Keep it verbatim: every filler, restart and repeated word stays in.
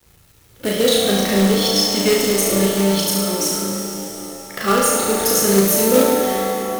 Bei Hirsch brennt kein Licht, die Wirtin ist ohnehin nicht zu Hause. Karl ist entrückt zu seinem Zimmer